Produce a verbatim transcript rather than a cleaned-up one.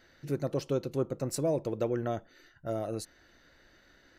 На то, что это твой потанцевал, это довольно...